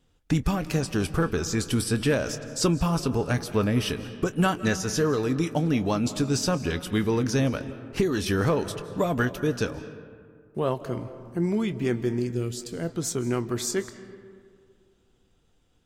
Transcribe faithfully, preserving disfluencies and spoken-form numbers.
The podcaster's purpose is to suggest some possible explanation, but not necessarily the only ones to the subjects we will examine. Here is your host, Robert Bitto. Welcome, and muy bienvenidos to episode number six.